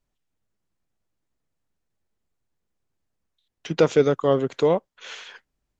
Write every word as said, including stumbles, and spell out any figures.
Tout à fait d'accord avec toi.